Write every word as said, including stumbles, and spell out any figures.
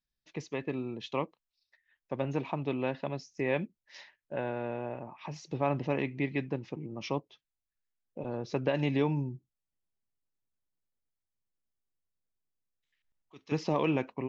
أفكِس بقية الاشتراك، فبانزل الحمد لله خمس أيام، آآ حاسس ب فعلًا بفرق كبير جدًا في النشاط، آآ صدّقني اليوم كنت لسه هاقول لك والله